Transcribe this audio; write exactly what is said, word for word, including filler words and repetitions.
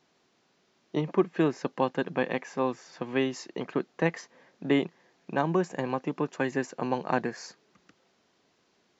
Input fields supported by Excel surveys include text, date, numbers and multiple choices among others.